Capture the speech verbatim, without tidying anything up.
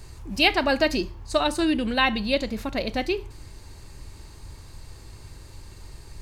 jeetabal tati so a sowi ɗum laabi jeetati fota e tati